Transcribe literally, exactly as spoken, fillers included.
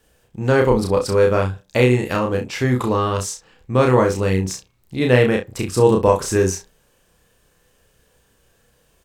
No problems whatsoever. eighteen element true glass, motorized lens, you name it, ticks all the boxes.